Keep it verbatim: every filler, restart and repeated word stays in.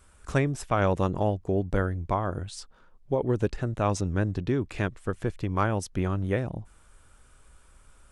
Claims filed on all gold-bearing bars. What were the ten thousand men to do camped for fifty miles beyond Yale?